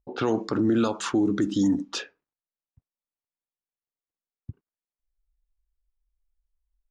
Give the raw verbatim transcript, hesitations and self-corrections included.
Bottroper Müllabfuhr bedient.